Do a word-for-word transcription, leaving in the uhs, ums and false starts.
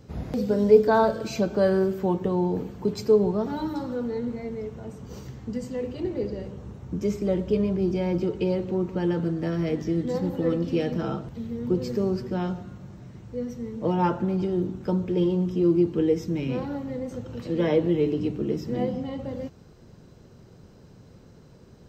इस बंदे का शक्ल फोटो कुछ तो होगा। हाँ हाँ हाँ मैम है मेरे पास, जिस लड़के ने भेजा है जिस लड़के ने भेजा है जो एयरपोर्ट वाला बंदा है जो जिसने फोन किया था, कुछ तो उसका। Yes ma'am. और आपने जो कंप्लेन की होगी पुलिस में, हाँ मैंने सब कुछ, रायबरेली की पुलिस में। मैं, मैं